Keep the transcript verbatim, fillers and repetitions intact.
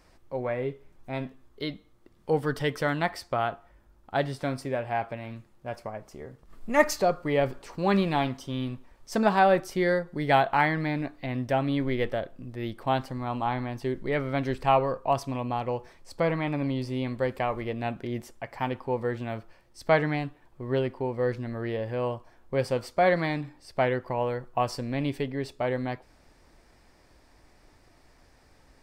away and it overtakes our next spot. I just don't see that happening. That's why it's here. Next up, we have twenty nineteen. Some of the highlights here, we got Iron Man and Dummy. We get that the Quantum Realm Iron Man suit. We have Avengers Tower, awesome little model. Spider-Man in the museum breakout. We get NetBeats, a kind of cool version of Spider-Man, a really cool version of Maria Hill. We also have Spider-Man, Spider-Crawler, awesome minifigure, Spider-Mech.